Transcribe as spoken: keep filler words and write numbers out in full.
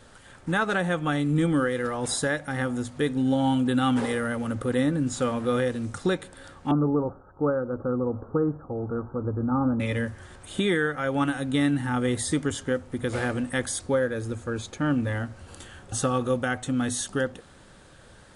Now that I have my numerator all set, I have this big long denominator I want to put in, and so I'll go ahead and click on the little square that's our little placeholder for the denominator. Here I want to again have a superscript because I have an x squared as the first term there. So I'll go back to my script.